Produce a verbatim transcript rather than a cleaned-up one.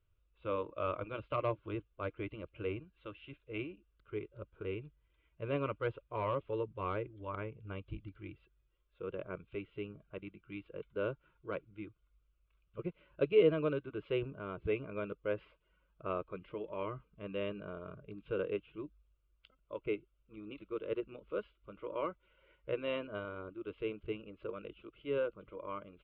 So uh, I'm going to start off with by creating a plane. So Shift A, create a plane, and then I'm going to press R followed by Y ninety degrees, so that I'm facing ninety degrees at the right view. Okay, again I'm going to do the same uh, thing. I'm going to press uh, Control R and then uh, insert an edge loop. Okay, you need to go to edit mode first, Control R, and then uh, do the same thing, insert one edge loop here, Control R, and